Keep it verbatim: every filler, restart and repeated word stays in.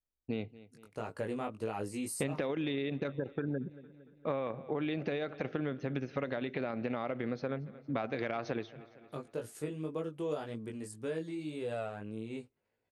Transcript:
اتنين. بتاع كريم عبد العزيز انت صح؟ قول لي انت اكتر فيلم. اه قول لي انت ايه اكتر فيلم بتحب تتفرج عليه كده عندنا عربي مثلا بعد غير عسل اسود؟ اكتر فيلم برضو يعني بالنسبه لي يعني ايه،